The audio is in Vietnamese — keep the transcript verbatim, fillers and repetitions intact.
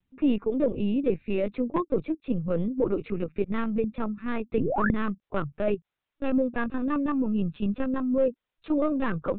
thì cũng đồng ý để phía Trung Quốc tổ chức chỉnh huấn bộ đội chủ lực Việt Nam bên trong hai tỉnh Vân Nam, Quảng Tây. Ngày tám tháng năm năm một nghìn chín trăm năm mươi, Trung ương Đảng Cộng